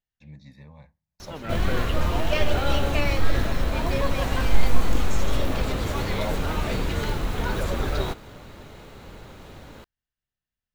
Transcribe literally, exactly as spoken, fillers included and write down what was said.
Je me disais, ouais. Ça non, mais après,